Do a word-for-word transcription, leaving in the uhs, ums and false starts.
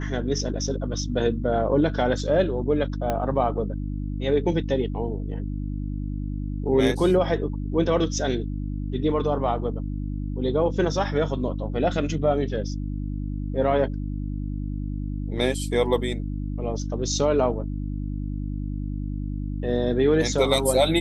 احنا بنسال اسئله، بس ب- بقول لك على سؤال وبقول لك آه، اربع اجوبه. هي بيكون في التاريخ عموما يعني، وكل ماشي. واحد، وانت برضو تسالني تديني برضو اربع اجوبه، واللي يجاوب فينا صح بياخد نقطه، وفي الاخر نشوف بقى مين فاز. ايه رايك؟ ماشي يلا بينا. خلاص، طب السؤال الاول، آه، بيقول انت السؤال اللي الاول. هتسألني.